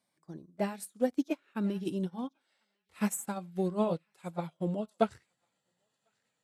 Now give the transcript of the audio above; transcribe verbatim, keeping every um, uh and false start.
کنیم. در صورتی که همه اینها تصورات، توهمات و